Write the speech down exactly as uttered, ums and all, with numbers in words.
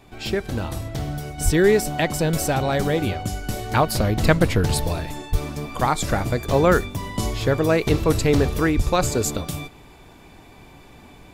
shift knob, Sirius X M satellite radio, outside temperature display, cross traffic alert, Chevrolet Infotainment three Plus system,